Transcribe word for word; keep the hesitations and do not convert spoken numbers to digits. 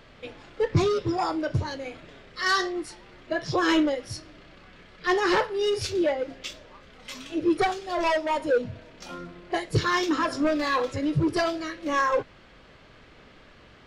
the people on the planet and the climate. And I have news for you, if you don't know already, that time has run out, and if we don't act now,